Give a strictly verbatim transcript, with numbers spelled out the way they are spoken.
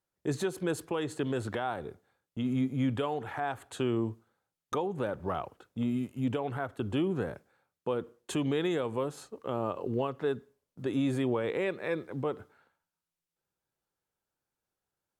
It's just misplaced and misguided. You, you, you don't have to go that route. You, you don't have to do that. But too many of us uh, want it the easy way. And, and, but